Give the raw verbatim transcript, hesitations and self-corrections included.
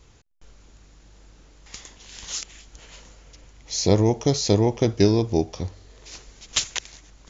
сорока сорока белобока